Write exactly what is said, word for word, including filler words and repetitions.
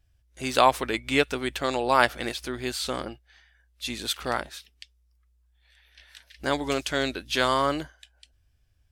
He's offered a gift of eternal life, and it's through His Son, Jesus Christ. Now we're going to turn to John